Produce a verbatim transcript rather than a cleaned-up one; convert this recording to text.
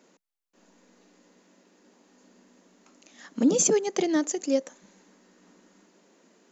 мне сегодня тринадцать лет